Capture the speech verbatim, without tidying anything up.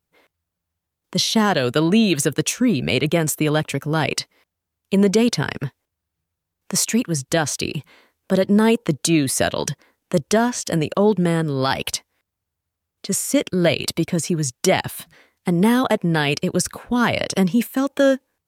The shadow the leaves of the tree made against the electric light. In the daytime. The street was dusty, but at night the dew settled, the dust and the old man liked. To sit late because he was deaf, and now at night it was quiet and he felt the